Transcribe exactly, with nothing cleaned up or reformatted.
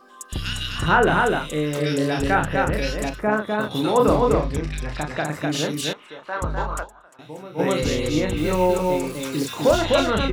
הלאה, הלאה, ללהקה אחרת, להקה מאוד אוהבים, להקה קאסיזם, שיצא עם אלבום הזה, יש לו לכל אחד